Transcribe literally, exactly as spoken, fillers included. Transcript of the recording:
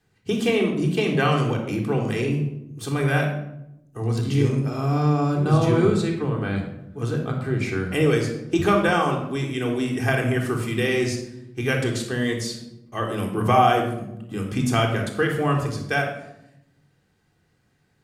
He came he came down in what, April, May, something like that? Or was it June? Uh, no, it was, June. It was April or May. Was it? I'm pretty sure. Anyways, he come down. We you know we had him here for a few days. He got to experience our you know revive. You know, Pete Todd got to pray for him, things like that.